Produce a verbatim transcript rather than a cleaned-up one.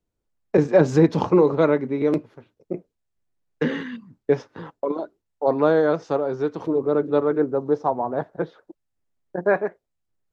إز- ازاي تخنق جارك دي جامده فشخ. يس. والله. والله يا اسطى ازاي تخنق جارك ده، الراجل ده بيصعب عليا فشخ.